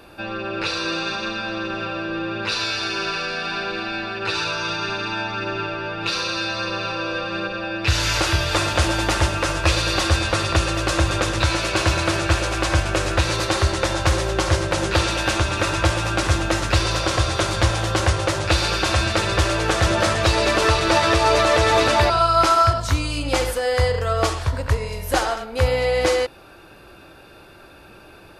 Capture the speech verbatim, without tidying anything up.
godzinie zero, gdy